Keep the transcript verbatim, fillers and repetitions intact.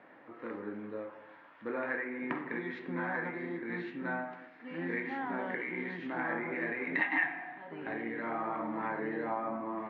वृंद बोलो हरे कृष्ण हरे कृष्ण कृष्ण कृष्ण हरे हरे हरे राम हरे राम